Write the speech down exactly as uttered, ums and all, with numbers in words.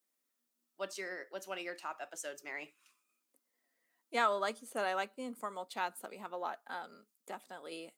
What's your what's one of your top episodes, Mary? Yeah, well, like you said, I like the informal chats that we have a lot. Um, definitely